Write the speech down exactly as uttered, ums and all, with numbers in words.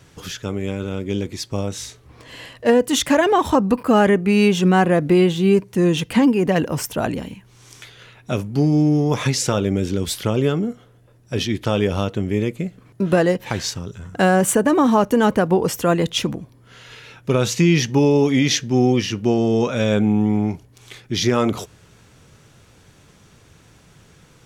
خوشکامی یارا گلکی سپاس. تشکرم آخواب بکار بی جمر بیجیت جکنگی دل استرالیایی. اف بو حی سالی مزل استرالیا ما اج ایتالیا هاتم ویرکی. بله. حی سال. سدم هاتنا تبو استرالیا چه بو؟ براستیش بو ایش بو جبو جیان